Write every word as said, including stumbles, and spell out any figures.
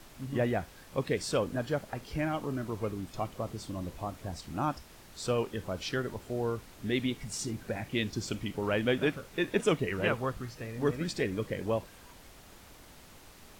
Mm-hmm. Yeah, yeah. Okay, so now, Jeff, I cannot remember whether we've talked about this one on the podcast or not. So if I've shared it before, maybe it can sink back into some people, right? It, it, it's okay, right? Yeah, worth restating. Worth maybe. restating. Okay, well,